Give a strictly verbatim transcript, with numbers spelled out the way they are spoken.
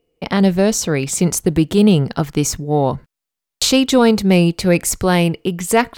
anniversary since the beginning of this war. She joined me to explain exactly